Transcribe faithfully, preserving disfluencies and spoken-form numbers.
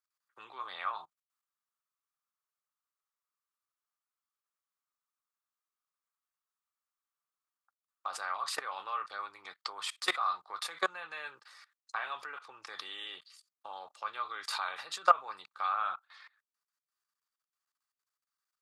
궁금해요. 맞아요. 확실히 언어를 배우는 게 또 쉽지가 않고 최근에는 다양한 플랫폼들이 어 번역을 잘 해 주다 보니까